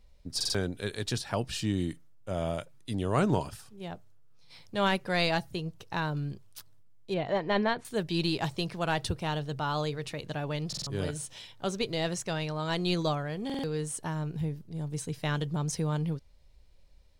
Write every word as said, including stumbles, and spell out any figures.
and it, it just helps you uh, in your own life. Yeah. No, I agree. I think, um, yeah, and, and that's the beauty. I think what I took out of the Bali retreat that I went on yeah. was I was a bit nervous going along. I knew Lauren, who was um, who you know, obviously founded Mums Who Won, who was